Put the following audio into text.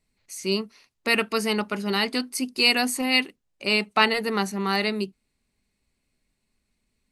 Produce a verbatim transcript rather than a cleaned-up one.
¿sí? Pero pues en lo personal yo sí quiero hacer eh, panes de masa madre en mi